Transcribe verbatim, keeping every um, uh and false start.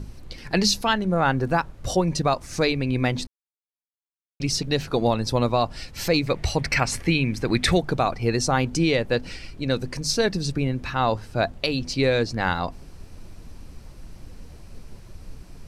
And just finally, Miranda, that point about framing you mentioned, a really significant one. It's one of our favourite podcast themes that we talk about here, this idea that, you know, the Conservatives have been in power for eight years now.